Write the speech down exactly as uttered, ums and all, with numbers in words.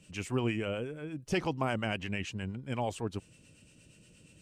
just really uh, tickled my imagination in, in all sorts of